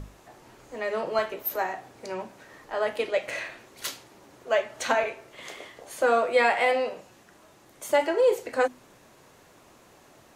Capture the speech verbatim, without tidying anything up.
and I don't like it flat, you know. I like it like like tight. So yeah, and secondly it's because